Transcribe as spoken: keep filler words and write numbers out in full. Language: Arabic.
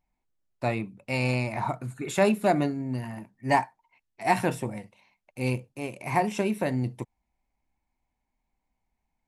طيب آه ه- في- شايفة من آه، لا، آخر سؤال. آه آه هل شايفة إن